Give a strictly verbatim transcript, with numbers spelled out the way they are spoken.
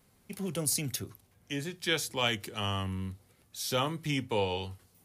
people who don't seem to. Is it just like um, some people